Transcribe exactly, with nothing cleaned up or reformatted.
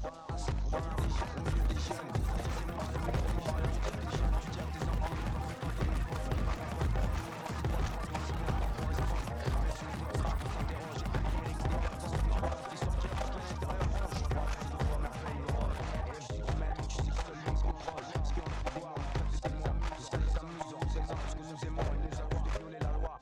Excusez-moi, il nous a de violer la loi.